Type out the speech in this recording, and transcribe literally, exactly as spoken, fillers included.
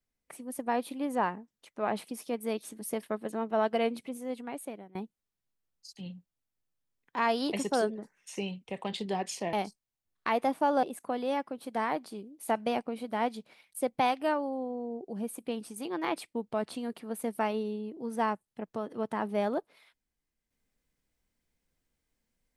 se você vai utilizar. Tipo, eu acho que isso quer dizer que se você for fazer uma vela grande, precisa de mais cera, né? Sim. Aí Aí tá você precisa, falando, sim, ter a quantidade certa. é. Aí tá falando, escolher a quantidade, saber a quantidade, você pega o, o recipientezinho, né? Tipo, o potinho que você vai usar pra po- botar a vela.